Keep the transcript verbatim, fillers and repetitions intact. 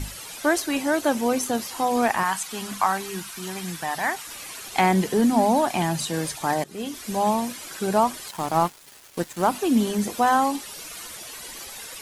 First, we heard the voice of Seoul asking, "Are you feeling better?" And Eunho answers quietly, "뭐 그럭저럭," which roughly means, well,